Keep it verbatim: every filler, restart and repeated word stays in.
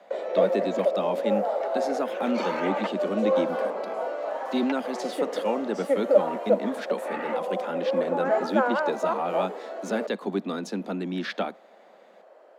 deutet jedoch darauf hin, dass es auch andere mögliche Gründe geben könnte. Demnach ist das Vertrauen der Bevölkerung in Impfstoffe in den afrikanischen Ländern südlich der Sahara seit der Covid neunzehn Pandemie stark